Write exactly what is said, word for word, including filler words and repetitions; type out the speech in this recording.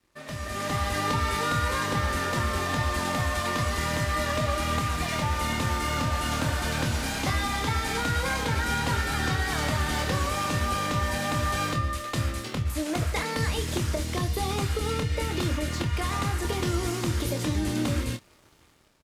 近づける季節